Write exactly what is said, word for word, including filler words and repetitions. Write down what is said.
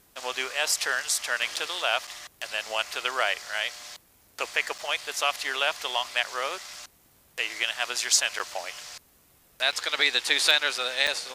And we'll do S turns, turning to the left, and then one to the right, right? So pick a point that's off to your left along that road that you're going to have as your center point. That's going to be the two centers of the S